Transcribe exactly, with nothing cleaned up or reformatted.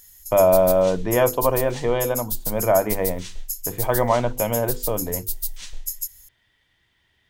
فدي يعتبر هي الهواية اللي أنا مستمر عليها يعني. ده في حاجة معينة بتعملها لسه ولا إيه؟